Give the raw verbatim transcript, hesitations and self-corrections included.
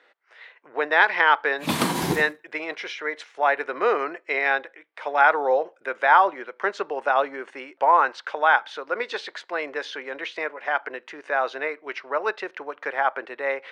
When that happens, then the interest rates fly to the moon and collateral, the value, the principal value of the bonds collapse. So let me just explain this so you understand what happened in two thousand eight, which relative to what could happen today